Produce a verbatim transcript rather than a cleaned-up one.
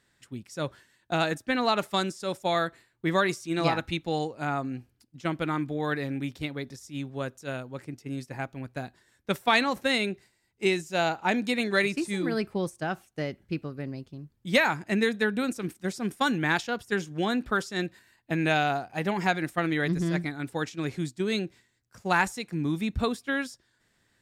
week. So uh, it's been a lot of fun so far. We've already seen a yeah. lot of people um, jumping on board, and we can't wait to see what uh, what continues to happen with that. The final thing is uh, I'm getting ready I see to some really cool stuff that people have been making. Yeah, and they're they're doing some there's some fun mashups. There's one person, and uh, I don't have it in front of me right mm-hmm. this second, unfortunately, who's doing classic movie posters.